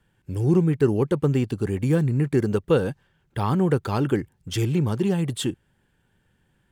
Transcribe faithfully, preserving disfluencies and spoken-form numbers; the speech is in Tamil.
நூறு மீட்டர் ஓட்டப்பந்தயத்துக்கு ரெடியா நின்னுட்டு இருந்தப்ப டானோட கால்கள் ஜெல்லி மாதிரி ஆயிடுச்சு.